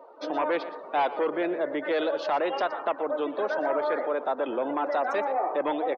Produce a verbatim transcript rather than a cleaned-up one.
সমাবেশ করবেন বিকেল সাড়ে চারটা পর্যন্ত। সমাবেশের পরে তাদের লং মার্চ আছে এবং